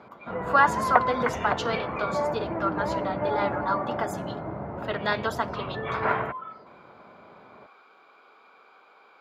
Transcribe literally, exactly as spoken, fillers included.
Fue asesor del despacho del entonces Director Nacional de la Aeronáutica Civil, Fernando San Clemente.